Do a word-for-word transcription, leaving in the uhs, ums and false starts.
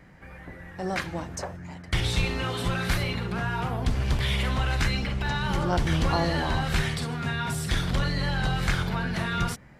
I love what? She knows what I think about, and what I think about. You love me all along.